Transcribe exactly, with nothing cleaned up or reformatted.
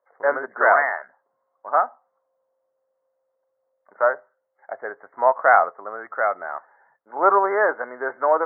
And the Duran. Well, huh? I'm sorry? I said it's a small crowd. It's a limited crowd now. It literally is. I mean, there's no other